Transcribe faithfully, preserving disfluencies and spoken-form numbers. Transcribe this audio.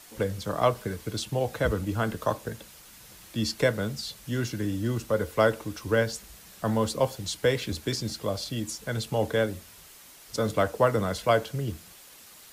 Planes are outfitted with a small cabin behind the cockpit. These cabins, usually used by the flight crew to rest, are most often spacious business class seats and a small galley. Sounds like quite a nice flight to me.